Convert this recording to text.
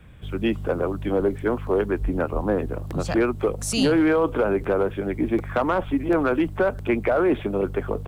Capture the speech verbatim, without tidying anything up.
Su lista en la última elección fue Bettina Romero, ¿no es cierto? Sí. Y hoy veo otras declaraciones que dice que jamás iría a una lista que encabece lo del P J.